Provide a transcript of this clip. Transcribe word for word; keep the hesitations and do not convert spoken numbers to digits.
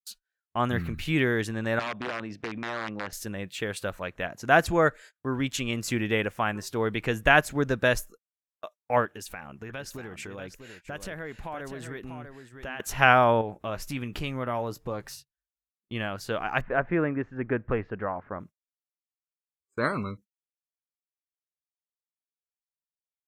on their mm. computers, and then they'd all be on these big mailing lists, and they'd share stuff like that. So that's where we're reaching into today to find the story, because that's where the best art is found, the best literature. Like literature, that's like, how Harry Potter, was, Harry written. Potter was written. That's how uh, Stephen King wrote all his books. You know, so I I feel like this is a good place to draw from. Certainly.